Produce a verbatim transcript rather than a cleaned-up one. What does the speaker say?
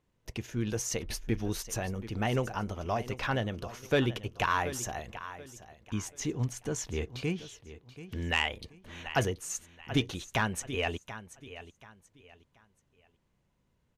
Gefühl, das Selbstbewusstsein und die Meinung anderer Leute kann einem doch völlig egal sein. Ist sie uns das wirklich? Nein. Also jetzt wirklich ganz ehrlich.